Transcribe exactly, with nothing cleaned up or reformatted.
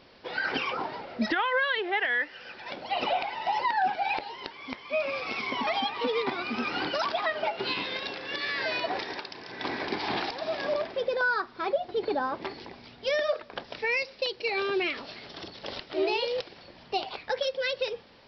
Don't really hit her. Take it off. How do you take it off? You first take your arm out. And then there. Okay, it's my turn.